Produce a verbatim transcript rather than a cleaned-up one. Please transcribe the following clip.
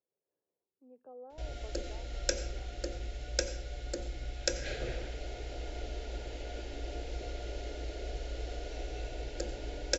Николая Богдановича.